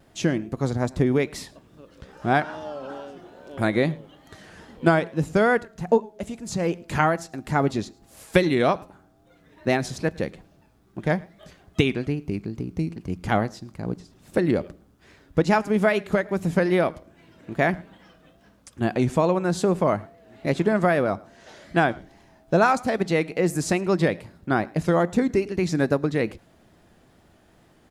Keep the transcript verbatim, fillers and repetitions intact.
tune because it has two weeks. Right? Thank you. Now, the third... T- oh, if you can say carrots and cabbages fill you up, then it's a slip jig. Okay? Deedle-dee, deedle-dee, deedle-dee. Carrots and cabbages fill you up. But you have to be very quick with the fill you up. Okay? Now, are you following this so far? Yes, you're doing very well. Now, the last type of jig is the single jig. Now, if there are two deedle-dees in a double jig,